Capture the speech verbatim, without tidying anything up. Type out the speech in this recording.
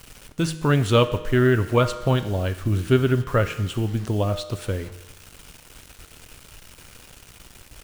This brings up a period of West Point life whose vivid impressions will be the last to fade.